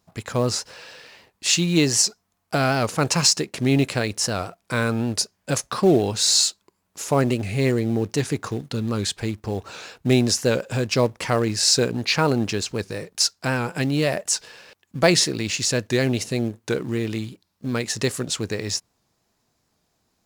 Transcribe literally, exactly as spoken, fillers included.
because she is a fantastic communicator and, of course, finding hearing more difficult than most people means that her job carries certain challenges with it. Uh, and yet, basically, she said the only thing that really makes a difference with it is